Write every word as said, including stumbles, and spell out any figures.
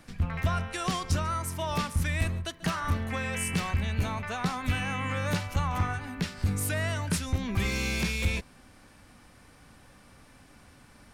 But you'll just forfeit the conquest on another marathon. Sail to me.